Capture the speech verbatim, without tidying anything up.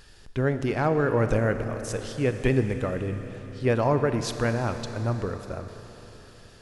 During the hour or thereabouts that he had been in the garden, he had already spread out a number of them.